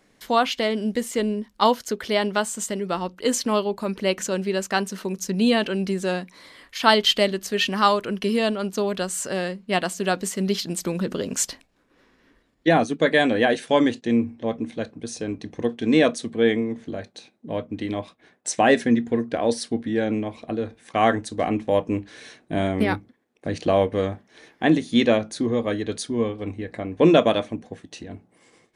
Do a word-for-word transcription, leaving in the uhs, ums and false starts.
vorstellen, ein bisschen aufzuklären, was das denn überhaupt ist, Neurokomplexe, und wie das Ganze funktioniert und diese Schaltstelle zwischen Haut und Gehirn und so, dass, äh, ja, dass du da ein bisschen Licht ins Dunkel bringst. Ja, super gerne. Ja, ich freue mich, den Leuten vielleicht ein bisschen die Produkte näher zu bringen, vielleicht Leuten, die noch zweifeln, die Produkte auszuprobieren, noch alle Fragen zu beantworten. Ähm, ja. Weil ich glaube, eigentlich jeder Zuhörer, jede Zuhörerin hier kann wunderbar davon profitieren.